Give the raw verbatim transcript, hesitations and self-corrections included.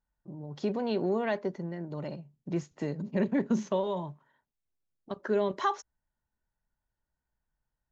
뭐 기분이 우울할 때 듣는 노래 리스트 이러면서 막 그런 팝